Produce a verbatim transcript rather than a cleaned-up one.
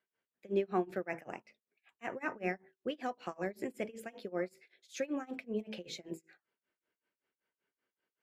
the new home for Recollect. At Routeware, we help haulers in cities like yours streamline communications